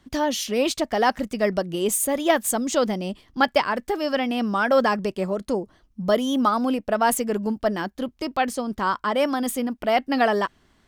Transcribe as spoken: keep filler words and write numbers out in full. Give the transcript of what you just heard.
ಇಂಥ ಶ್ರೇಷ್ಠ ಕಲಾಕೃತಿಗಳ್ ಬಗ್ಗೆ ಸರ್ಯಾದ್ ಸಂಶೋಧನೆ ಮತ್ತೆ ಅರ್ಥವಿವರಣೆ ಮಾಡೋದಾಗ್ಬೇಕೇ ಹೊರ್ತು ಬರೀ ಮಾಮೂಲಿ ಪ್ರವಾಸಿಗ್ರ ಗುಂಪನ್ನ ತೃಪ್ತಿಪಡ್ಸೋಂಥ ಅರೆಮನಸ್ಸಿನ ಪ್ರಯತ್ನಗಳಲ್ಲ.